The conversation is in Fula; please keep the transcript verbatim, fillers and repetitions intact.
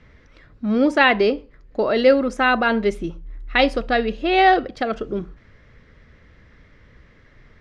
Musa de ko e lewru Saban resi hay so tawi heewɓe caloto ɗum